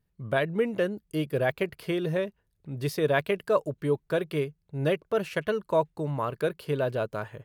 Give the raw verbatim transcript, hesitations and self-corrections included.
Badminton एक racket खेल है जिसे रैकेट का उपयोग करके नेट पर शटलकॉक को मारकर खेला जाता है।